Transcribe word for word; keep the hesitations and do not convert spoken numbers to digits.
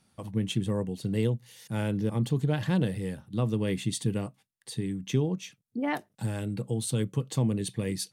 of when she was horrible to Neil. And I'm talking about Hannah here. Love the way she stood up to George. Yeah. And also put Tom in his place